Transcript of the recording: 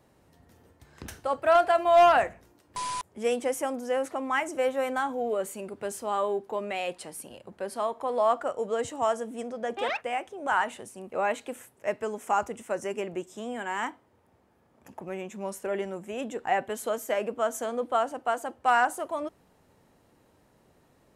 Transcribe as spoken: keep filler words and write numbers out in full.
Tô pronta, amor! Gente, esse é um dos erros que eu mais vejo aí na rua, assim, que o pessoal comete, assim. O pessoal coloca o blush rosa vindo daqui até aqui embaixo, assim. Eu acho que é pelo fato de fazer aquele biquinho, né? Como a gente mostrou ali no vídeo. Aí a pessoa segue passando, passa, passa, passa, quando...